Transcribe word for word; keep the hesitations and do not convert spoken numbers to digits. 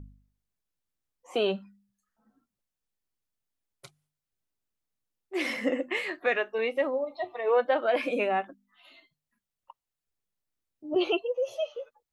Sí. Pero tuviste muchas preguntas para llegar.